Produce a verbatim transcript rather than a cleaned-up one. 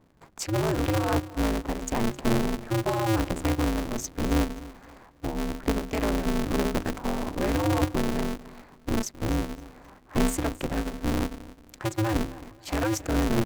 지금은 우리와는 다르지 않게 평범하게 살고 있는 모습이 어, 그리고 때로는 우리보다 더 외로워 보이는 모습이 안쓰럽기도 하거든요. 하지만 샤론 스톤은